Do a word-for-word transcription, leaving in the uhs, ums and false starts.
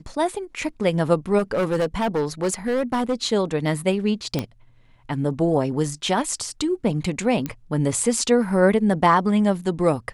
pleasant trickling of a brook over the pebbles was heard by the children as they reached it, and the boy was just stooping to drink when the sister heard in the babbling of the brook,